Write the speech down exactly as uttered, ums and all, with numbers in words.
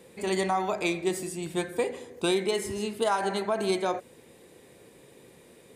चले जाना होगा H D S C C effect पे। तो एच डी एस सी सी पे आ जाने के बाद ये जो